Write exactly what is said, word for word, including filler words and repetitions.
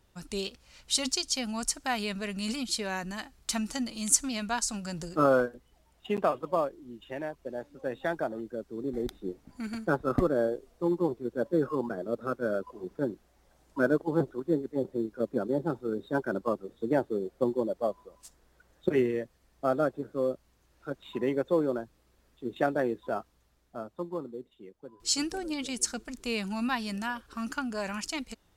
어때 실제 쟁고 처바 연벌 일림 시와나 참튼 인심 연바 송근도呃青岛日报以前呢本来是在香港的一个独立媒体，但是后来中共就在背后买了他的股份，买了股份逐渐就变成一个表面上是香港的报纸，实际上是中共的报纸，所以啊那就是说它起的一个作用呢就相当于是啊呃中共的媒体或者新多年这测不的我们也拿香港个让先